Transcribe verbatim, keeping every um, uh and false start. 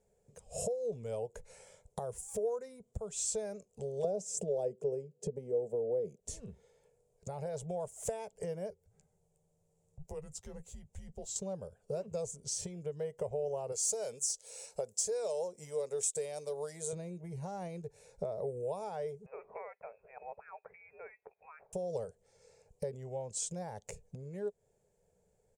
whole milk are forty percent less likely to be overweight. Hmm. Now, it has more fat in it, but it's going to keep people slimmer. That doesn't seem to make a whole lot of sense until you understand the reasoning behind uh, why fuller, and you won't snack near